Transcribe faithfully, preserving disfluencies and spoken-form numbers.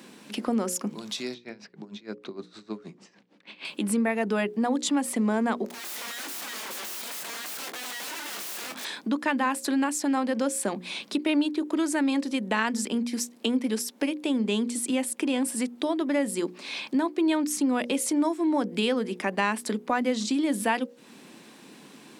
aqui conosco. Bom dia, Jéssica. Bom dia a todos os ouvintes. E desembargador, na última semana, o do Cadastro Nacional de Adoção, que permite o cruzamento de dados entre os, entre os pretendentes e as crianças de todo o Brasil. Na opinião do senhor, esse novo modelo de cadastro pode agilizar o